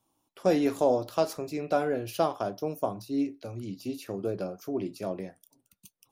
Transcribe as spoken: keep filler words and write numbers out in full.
退役后他曾经担任上海中纺机等乙级球队的助理教练。